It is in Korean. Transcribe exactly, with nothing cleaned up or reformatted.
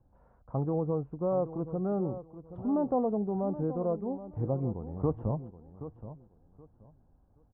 강정호 선수가 강정호 그렇다면 천만 달러 정도만 되더라도 대박인 거네요. 그렇죠. 그렇죠.